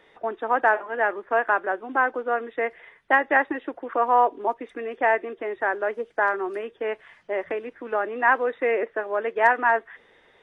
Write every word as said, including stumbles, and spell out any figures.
غنچه ها در واقع در روزهای قبل از اون برگزار میشه. در جشن شکوفه ها ما پیش بینی کردیم که انشالله یک برنامه‌ای که خیلی طولانی نباشه، استقبال گرم از